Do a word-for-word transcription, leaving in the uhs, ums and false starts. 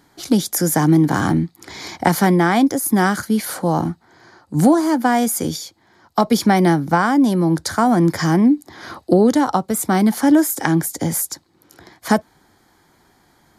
zusammen waren. Er verneint es nach wie vor. Woher weiß ich, ob ich meiner Wahrnehmung trauen kann oder ob es meine Verlustangst ist?